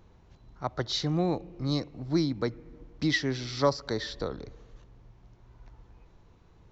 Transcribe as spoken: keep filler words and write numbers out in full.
а почему не выебать пишешь жесткой что ли